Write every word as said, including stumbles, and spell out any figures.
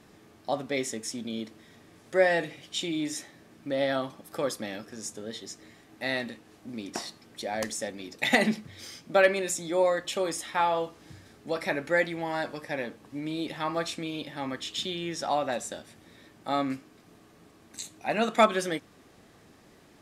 all the basics you need. Bread, cheese, mayo, of course mayo, because it's delicious, and meat. I already said meat. and But I mean, it's your choice how, what kind of bread you want, what kind of meat, how much meat, how much cheese, all that stuff. Um, I know that probably doesn't make